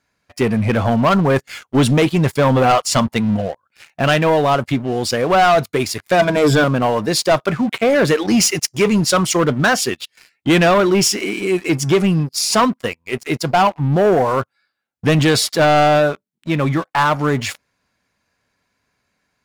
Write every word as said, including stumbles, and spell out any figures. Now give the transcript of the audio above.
did and hit a home run with was making the film about something more. And I know a lot of people will say, well, it's basic feminism and all of this stuff, but who cares? At least it's giving some sort of message. You know, at least it's giving something. It's it's about more than just, uh, you know, your average